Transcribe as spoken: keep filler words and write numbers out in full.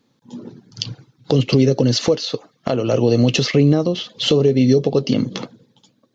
Construida con esfuerzo a lo largo de muchos reinados, sobrevivió poco tiempo.